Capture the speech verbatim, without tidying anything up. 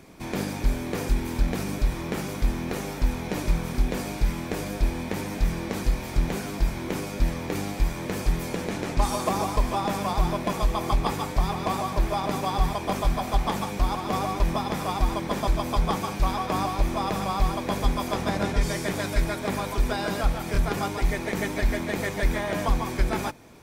Cause I'm